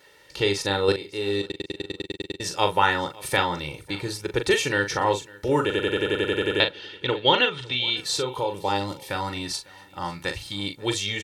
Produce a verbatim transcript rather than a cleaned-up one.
case, Natalie, is, is a violent felony because the petitioner, Charles Borden, you know, one of the so-called violent felonies um, that he was used